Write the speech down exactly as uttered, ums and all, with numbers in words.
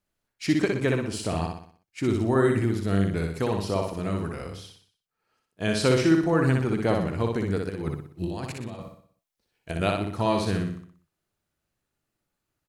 She couldn't get him to stop. She was worried he was going to kill himself with an overdose. And so she reported him to the government, hoping that they would lock him up, and that would cause him